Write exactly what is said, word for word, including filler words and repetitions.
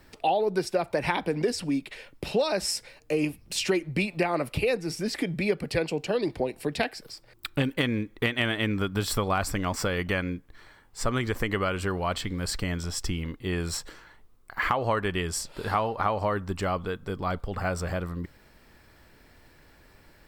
all of the stuff that happened this week, plus a straight beatdown of Kansas, this could be a potential turning point for Texas. And and and and, and the, this is the last thing I'll say. Again, something to think about as you're watching this Kansas team is how hard it is, how how hard the job that, that Leipold has ahead of him.